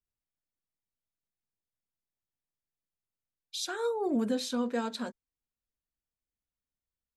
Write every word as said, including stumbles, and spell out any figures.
上午的时候不要吵。